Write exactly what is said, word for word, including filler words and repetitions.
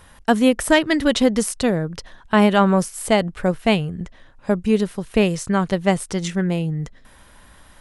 Of the excitement which had disturbed, I had almost said profaned, her beautiful face not a vestige remained.